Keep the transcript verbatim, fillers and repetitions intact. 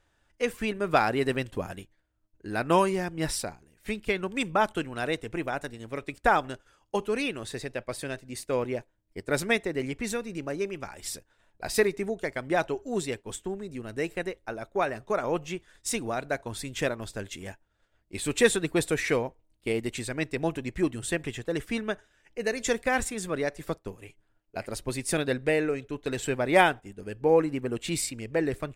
e film vari ed eventuali. La noia mi assale, finché non mi imbatto in una rete privata di Nevrotic Town, o Torino se siete appassionati di storia, che trasmette degli episodi di Miami Vice, la serie tivù che ha cambiato usi e costumi di una decade alla quale ancora oggi si guarda con sincera nostalgia. Il successo di questo show, che è decisamente molto di più di un semplice telefilm, è da ricercarsi in svariati fattori. La trasposizione del bello in tutte le sue varianti, dove bolidi, velocissimi e belle fanciulle